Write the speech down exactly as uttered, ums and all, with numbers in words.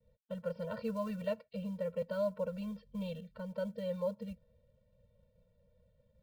El personaje Bobby Black es interpretado por Vince Neil, cantante de Motley